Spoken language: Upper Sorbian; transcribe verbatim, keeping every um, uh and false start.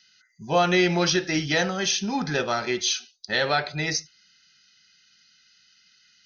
Wonej móžetej jenož nudle warić, hewak njejsty.